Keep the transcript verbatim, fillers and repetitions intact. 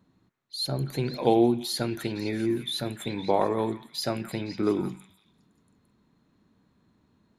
Something old, something new, something borrowed, something blue.